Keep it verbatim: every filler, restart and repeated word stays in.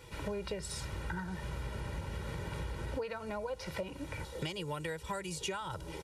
we just, uh, we don't know what to think. Many wonder if Hardy's job